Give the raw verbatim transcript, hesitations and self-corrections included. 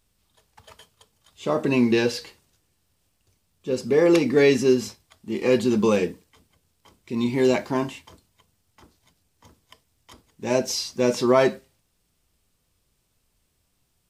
sharpening disc just barely grazes the edge of the blade. Can you hear that crunch? That's, that's right